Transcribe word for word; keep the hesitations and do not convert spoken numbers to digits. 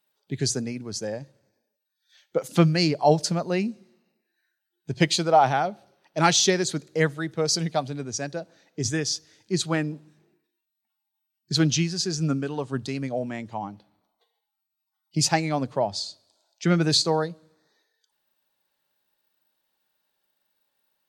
because the need was there. But for me, ultimately, the picture that I have, and I share this with every person who comes into the center, is this, is when, is when Jesus is in the middle of redeeming all mankind. He's hanging on the cross. Do you remember this story?